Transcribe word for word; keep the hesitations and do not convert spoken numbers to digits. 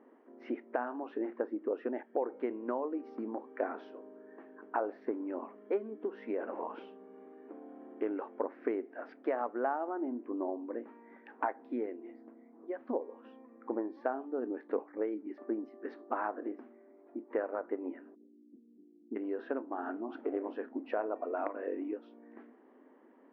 Si estamos en esta situación es porque no le hicimos caso al Señor, en tus siervos, en los profetas que hablaban en tu nombre, a quienes y a todos, comenzando de nuestros reyes, príncipes, padres y terratenientes. Queridos hermanos, queremos escuchar la palabra de Dios